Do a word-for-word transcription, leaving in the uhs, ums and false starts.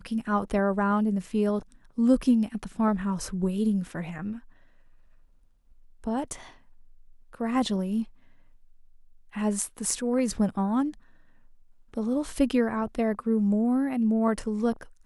walking out there around in the field, looking at the farmhouse, waiting for him. But gradually, as the stories went on, the little figure out there grew more and more to look